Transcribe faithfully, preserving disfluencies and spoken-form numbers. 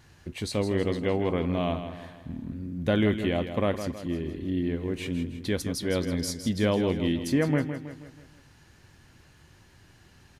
Часовые разговоры на далекие от практики и очень тесно связанные с идеологией темы.